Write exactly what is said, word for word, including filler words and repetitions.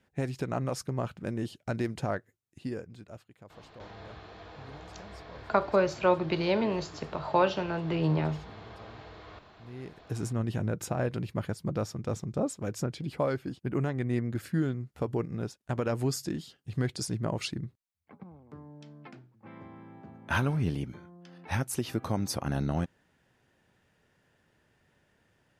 hätte ich dann anders gemacht, wenn ich an dem Tag hier in Südafrika verstorben wäre. Какой срок беременности? Похоже на дыня. Nee, es ist noch nicht an der Zeit und ich mache jetzt mal das und das und das, weil es natürlich häufig mit unangenehmen Gefühlen verbunden ist. Aber da wusste ich, ich möchte es nicht mehr aufschieben. Hallo ihr Lieben, herzlich willkommen zu einer neuen